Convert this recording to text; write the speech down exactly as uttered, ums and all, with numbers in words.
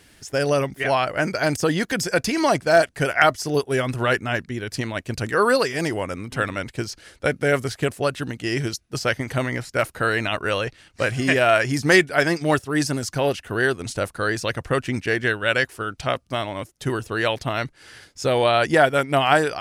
So they let them fly. Yeah. And and so you could, a team like that could absolutely on the right night beat a team like Kentucky, or really anyone in the tournament, because they, they have this kid Fletcher McGee, who's the second coming of Steph Curry. Not really, but he uh, he's made, I think, more threes in his college career than Steph Curry. He's like approaching J J Redick for top, I don't know, two or three all time. So uh, yeah, that, no, I